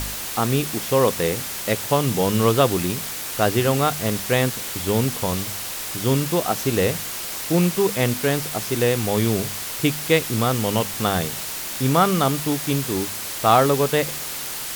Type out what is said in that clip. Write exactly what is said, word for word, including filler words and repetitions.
আমি ওচৰতে এখন বনৰজা বুলি কাজিৰঙা এনট্ৰেঞ্চ জ'নখন যোনটো আছিলে কোনটো এনট্ৰেঞ্চ আছিলে ময়ো ঠিককে ইমান মনত নাই ইমান নামটো কিন্তু তাৰ লগতে